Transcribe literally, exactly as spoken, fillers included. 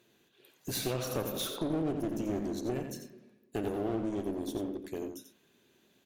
De slachtoffers koenen de dieders net en de oanbieding is ûnbekend.